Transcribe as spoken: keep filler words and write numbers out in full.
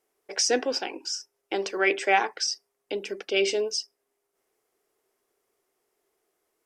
like simple things, and to write tracks, interpretations.